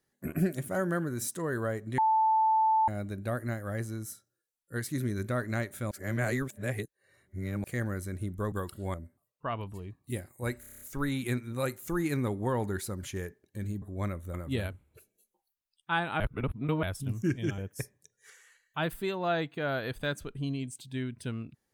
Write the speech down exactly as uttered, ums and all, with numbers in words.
if I remember the story right, uh, the Dark Knight Rises, or excuse me, the Dark Knight film, I'm out here with that hit cameras, and he broke broke one. Probably. Yeah, like three in like three in the world or some shit, and he one of them. Yeah, I I no asked him. You know, it's. I feel like uh, if that's what he needs to do to